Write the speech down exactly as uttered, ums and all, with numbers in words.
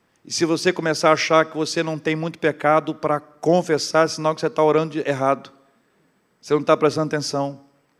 E se você começar a achar que você não tem muito pecado para confessar, é sinal que você está orando de errado. Você não está prestando atenção.